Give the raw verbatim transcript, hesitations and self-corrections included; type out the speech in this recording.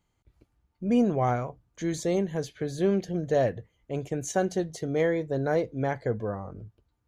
Meanwhile, Drusain has presumed him dead, and consented to marry the knight Macabron.